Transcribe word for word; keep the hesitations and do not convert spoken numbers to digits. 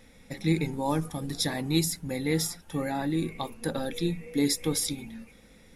Likely evolved from the Chinese Meles thorali of the early Pleistocene.